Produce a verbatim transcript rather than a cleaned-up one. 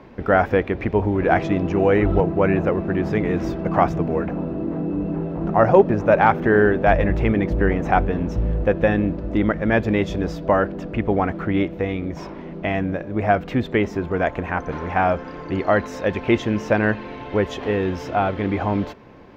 The graphic and people who would actually enjoy what, what it is that we're producing is across the board. Our hope is that after that entertainment experience happens, that then the imagination is sparked, people want to create things, and we have two spaces where that can happen. We have the Arts Education Center, which is uh, going to be home to